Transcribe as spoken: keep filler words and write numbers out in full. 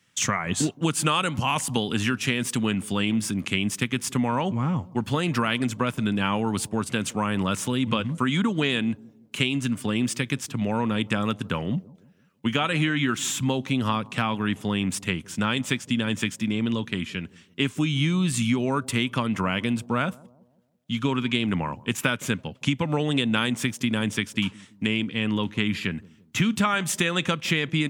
tries. What's not impossible is your chance to win Flames and Canes tickets tomorrow. Wow. We're playing Dragon's Breath in an hour with Sportsnet's Ryan Leslie, but mm-hmm. for you to win Canes and Flames tickets tomorrow night down at the Dome, we got to hear your smoking hot Calgary Flames takes. nine sixty, nine sixty, name and location. If we use your take on Dragon's Breath, you go to the game tomorrow. It's that simple. Keep them rolling at nine sixty, nine sixty, name and location. Two-time Stanley Cup champion